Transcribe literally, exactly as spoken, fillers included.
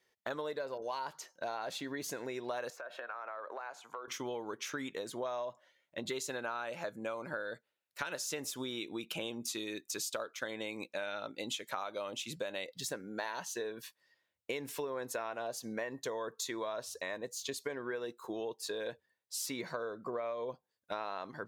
Emily does a lot. Uh, she recently led a session on our last virtual retreat as well. And Jason and I have known her kind of since we we came to to start training um, in Chicago. And she's been a just a massive influence on us, mentor to us. And it's just been really cool to see her grow, um, her